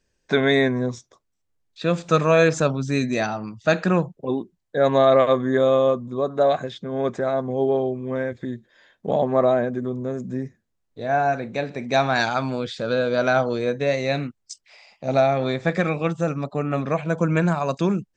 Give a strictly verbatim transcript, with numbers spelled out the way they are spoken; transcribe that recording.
مين يا اسطى؟ شفت الريس ابو زيد يا عم، فاكره؟ والله يا نهار ابيض، الواد ده وحش نموت يا عم، هو وموافي وعمر عادل والناس دي. يا رجالة الجامعة يا عم والشباب، يا لهوي يا دي ايام. يا لهوي، فاكر الغرزة لما كنا بنروح ناكل منها على طول؟